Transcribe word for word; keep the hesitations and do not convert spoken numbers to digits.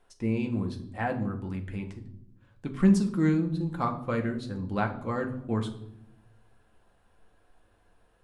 Stane was admirably painted. The prints of grooms and cockfighters and blackguard horse